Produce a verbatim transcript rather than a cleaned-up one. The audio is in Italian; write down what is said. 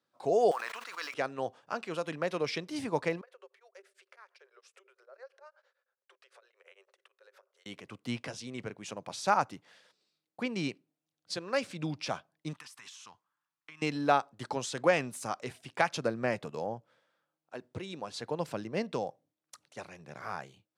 Cone, tutti quelli che hanno anche usato il metodo scientifico, che è il metodo più efficace nello studio della realtà, tutti i fallimenti, tutte le fatiche, tutti i casini per cui sono passati. Quindi, se non hai fiducia in te stesso e nella, di conseguenza, efficacia del metodo, al primo, al secondo fallimento ti arrenderai.